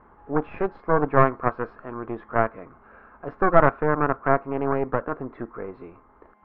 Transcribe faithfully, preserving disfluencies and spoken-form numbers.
which should slow the drawing process and reduce cracking. I still got a fair amount of cracking anyway, but nothing too crazy.